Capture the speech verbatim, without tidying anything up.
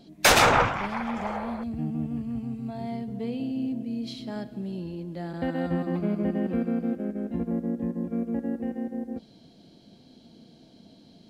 Bang, bang, my baby shot me down.